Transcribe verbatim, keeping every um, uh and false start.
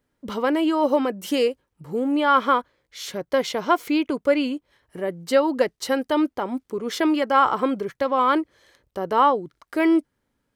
भवनयोः मध्ये भूम्याः शतशः फीट् उपरि रज्जौ गच्छन्तं तं पुरुषं यदा अहं दृष्टवान् तदा उत्कण्ठावेगम्